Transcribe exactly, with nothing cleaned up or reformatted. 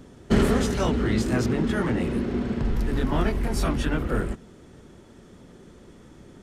The first Hell Priest has been terminated. The demonic consumption of Earth